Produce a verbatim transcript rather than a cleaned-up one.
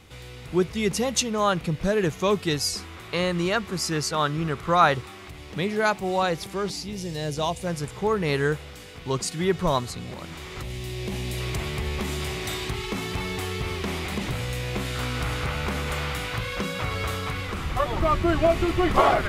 With the attention on competitive focus and the emphasis on unit pride, Major Applewhite's first season as offensive coordinator looks to be a promising one. Three, one, two, three, five.